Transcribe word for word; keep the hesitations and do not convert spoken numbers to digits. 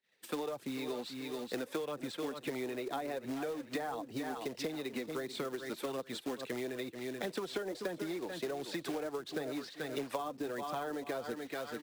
Philadelphia Eagles, Eagles, and the Philadelphia sports community. I have no doubt he will continue to give great service to the Philadelphia sports community, and to a certain extent the Eagles. You know, we'll see to whatever extent he's involved in retirement, guys.